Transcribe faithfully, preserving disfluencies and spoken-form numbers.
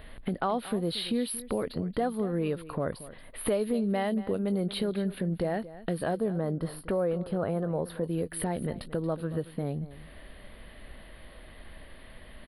And all for the sheer sport and devilry, of course, saving men, women, and children from death, as other men destroy and kill animals for the excitement, the love of the thing.